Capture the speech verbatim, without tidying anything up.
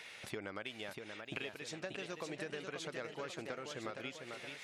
Mariña, representantes do Comité de Empresa de Alcoa xuntáronse en Madrid